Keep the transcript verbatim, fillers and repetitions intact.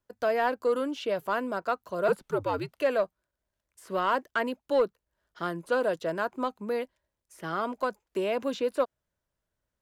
तयार करून शॅफान म्हाका खरोच प्रभावीत केलो. स्वाद आनी पोत हांचो रचनात्मक मेळ सामको ते भशेचो.